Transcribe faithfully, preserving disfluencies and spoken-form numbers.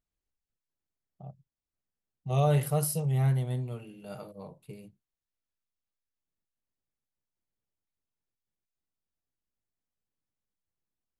اه يخصم يعني منه ال اه اوكي.